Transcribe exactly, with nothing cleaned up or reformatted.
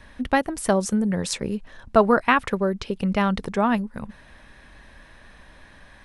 by themselves in the nursery, but were afterward taken down to the drawing room.